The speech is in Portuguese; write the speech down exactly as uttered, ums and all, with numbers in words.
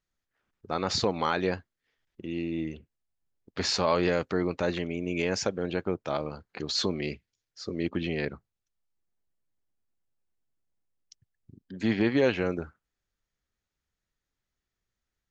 lá na Somália e o pessoal ia perguntar de mim, ninguém ia saber onde é que eu tava, que eu sumi, sumi com o dinheiro. Viver viajando.